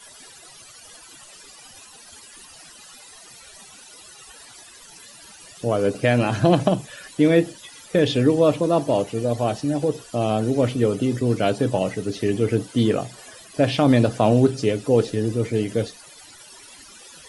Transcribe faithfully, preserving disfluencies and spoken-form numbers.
我的天哪！因为确实，如果说到保值的话，新加坡呃，如果是有地住宅，最保值的其实就是地了，在上面的房屋结构其实就是一个